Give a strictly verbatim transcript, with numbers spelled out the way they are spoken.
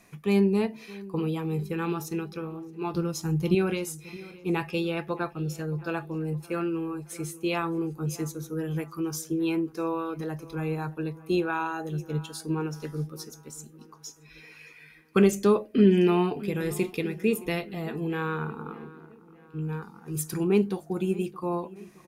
prende, como ya mencionamos en otros módulos anteriores. En aquella época, cuando se adoptó la Convención, no existía aún un consenso sobre el reconocimiento de la titularidad colectiva, de los derechos humanos de grupos específicos. Con esto no quiero decir que no existe eh, una, un instrumento jurídico